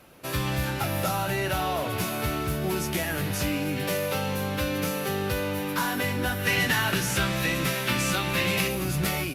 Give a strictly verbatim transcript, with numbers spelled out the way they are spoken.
I thought it all was guaranteed. I made nothing out of something.